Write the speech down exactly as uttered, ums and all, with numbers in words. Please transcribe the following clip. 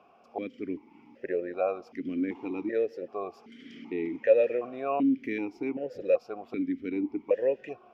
cuatro prioridades que maneja la diócesis. Entonces, en cada reunión que hacemos, la hacemos en diferente parroquia.